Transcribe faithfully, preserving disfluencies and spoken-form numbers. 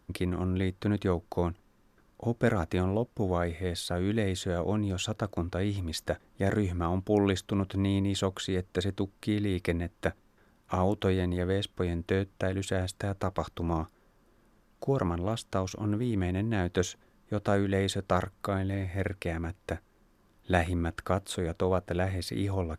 on liittynyt joukkoon. Operaation loppuvaiheessa yleisöä on jo satakunta ihmistä ja ryhmä on pullistunut niin isoksi, että se tukkii liikennettä. Autojen ja vespojen tööttäily säästää tapahtumaa. Kuorman lastaus on viimeinen näytös, jota yleisö tarkkailee herkeämättä. Lähimmät katsojat ovat lähes iholla